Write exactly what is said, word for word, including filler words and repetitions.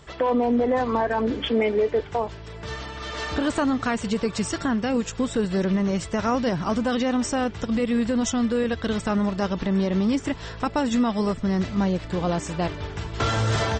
Что мен деле майрам чимелде то. Кыргызстандын кайсы жетекчиси кандай учкул сөздөрү менен эсте калды? Алдыдагы жарым сааттык берүүдөн ошондой эле Кыргызстандын мурдагы премьер-министри Апаз Жумагулов менен маектүү каласыздар.